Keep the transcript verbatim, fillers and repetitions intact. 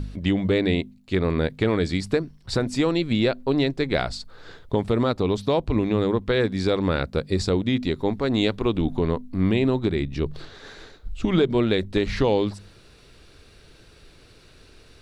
di un bene che non, che non esiste? Sanzioni via o niente gas. Confermato lo stop, l'Unione Europea è disarmata e sauditi e compagnia producono meno greggio. Sulle bollette, Scholz